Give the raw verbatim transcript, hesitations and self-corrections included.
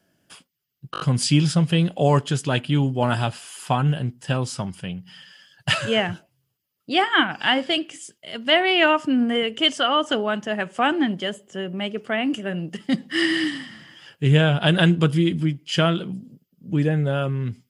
conceal something, or just like you want to have fun and tell something? Yeah. Yeah, I think very often the kids also want to have fun and just uh, make a prank. And yeah, and, and but we we shall we then um,